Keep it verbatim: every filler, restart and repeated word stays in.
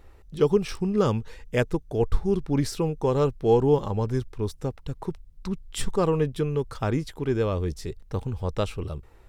যখন শুনলাম এত কঠোর পরিশ্রম করার পরও আমাদের প্রস্তাবটা খুব তুচ্ছ কারণের জন্য খারিজ করে দেওয়া হয়েছে, তখন হতাশ হলাম।